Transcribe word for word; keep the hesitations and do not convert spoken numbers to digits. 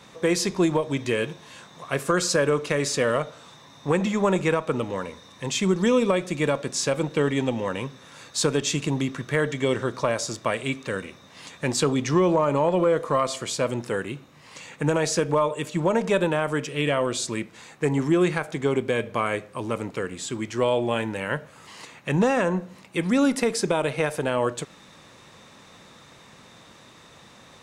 Basically what we did, I first said, okay, Sarah, when do you want to get up in the morning? And she would really like to get up at seven thirty in the morning so that she can be prepared to go to her classes by eight thirty. And so we drew a line all the way across for seven thirty. And then I said, well, if you want to get an average eight hours sleep, then you really have to go to bed by eleven thirty. So we draw a line there. And then it really takes about a half an hour to